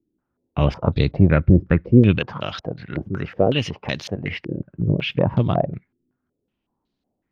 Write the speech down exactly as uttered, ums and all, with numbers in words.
Aus objektiver Perspektive betrachtet lassen sich Fahrlässigkeitsdelikte nur schwer vermeiden.